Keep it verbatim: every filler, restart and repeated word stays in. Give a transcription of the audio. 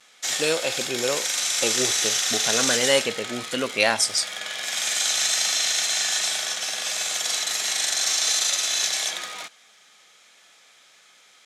Luego es que primero te guste, buscar la manera de que te guste lo que haces.